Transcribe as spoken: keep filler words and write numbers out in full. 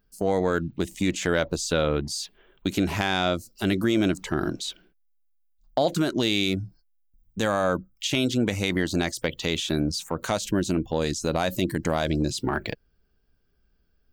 forward with future episodes, we can have an agreement of terms. Ultimately, there are changing behaviors and expectations for customers and employees that I think are driving this market.